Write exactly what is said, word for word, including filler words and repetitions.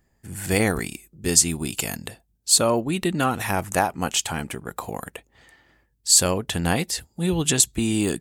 very busy weekend, so we did not have that much time to record. So tonight, we will just be